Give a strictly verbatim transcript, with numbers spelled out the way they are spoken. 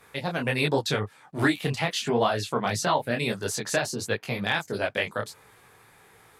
I haven't been able to recontextualize for myself any of the successes that came after that bankruptcy.